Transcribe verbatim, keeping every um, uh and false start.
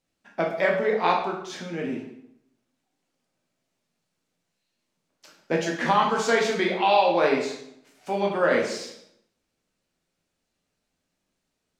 of every opportunity. That your conversation be always full of grace.